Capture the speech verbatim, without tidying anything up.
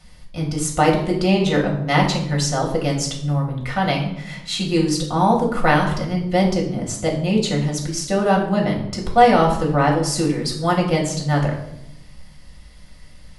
In despite of the danger of matching herself against Norman cunning, she used all the craft and inventiveness that nature has bestowed on women to play off the rival suitors one against another.